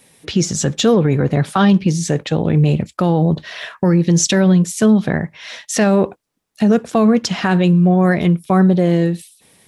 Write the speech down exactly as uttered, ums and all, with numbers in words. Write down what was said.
pieces of jewelry, or they're fine pieces of jewelry made of gold or even sterling silver. So I look forward to having more informative